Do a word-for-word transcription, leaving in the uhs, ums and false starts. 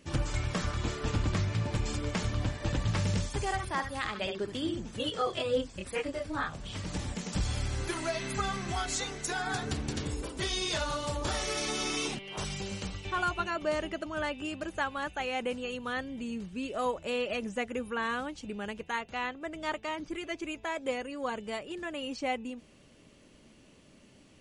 Sekarang saatnya Anda ikuti V O A Executive Lounge. Direct from Washington, V O A. Halo, apa kabar? Ketemu lagi bersama saya Dania Iman di V O A Executive Lounge, di mana kita akan mendengarkan cerita-cerita dari warga Indonesia di